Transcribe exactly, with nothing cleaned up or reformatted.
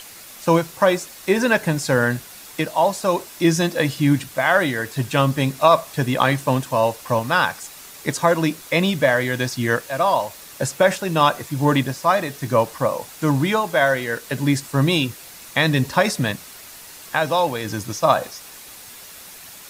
So if price isn't a concern, it also isn't a huge barrier to jumping up to the iPhone twelve Pro Max. It's hardly any barrier this year at all, especially not if you've already decided to go Pro. The real barrier, at least for me, and enticement, as always, is the size.